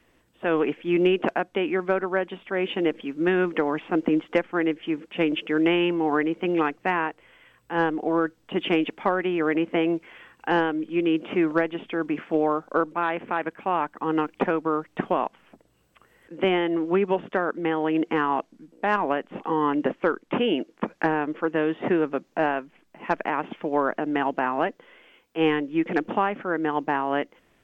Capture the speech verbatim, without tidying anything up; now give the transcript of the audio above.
So if you need to update your voter registration, if you've moved or something's different, if you've changed your name or anything like that, um, or to change a party or anything, um, you need to register before or by five o'clock on October twelfth. Then we will start mailing out ballots on the thirteenth um, for those who have, uh, have asked for a mail ballot. And you can apply for a mail ballot